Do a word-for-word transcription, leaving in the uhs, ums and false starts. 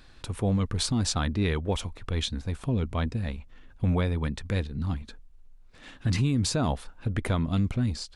to form a precise idea what occupations they followed by day and where they went to bed at night. And he himself had become unplaced.